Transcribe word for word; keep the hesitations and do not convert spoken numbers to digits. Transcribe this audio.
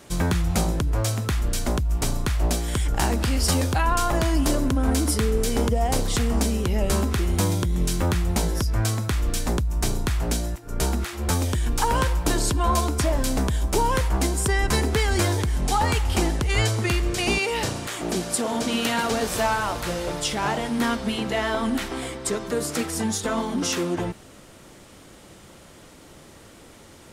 I guess you're out of your mind till it actually happens. Up a small town, one in seven billion. Why can't it be me? They told me I was out there, tried to knock me down. Took those sticks and stones, showed them